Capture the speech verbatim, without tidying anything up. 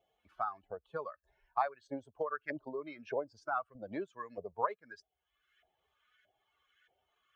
found her killer. Eyewitness News reporter Kim Colounian joins us now from the newsroom with a break in this.